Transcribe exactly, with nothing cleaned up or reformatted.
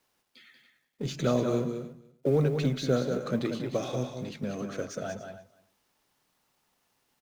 Ich glaube, ohne Piepser, äh, könnte ich überhaupt nicht mehr rückwärts ein.